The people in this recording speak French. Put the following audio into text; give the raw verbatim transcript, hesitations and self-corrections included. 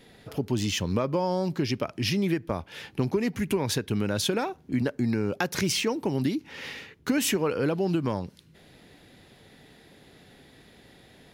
Proposition de ma banque, j'ai pas, je n'y vais pas. Donc on est plutôt dans cette menace-là, une, une attrition, comme on dit, que sur l'abondement.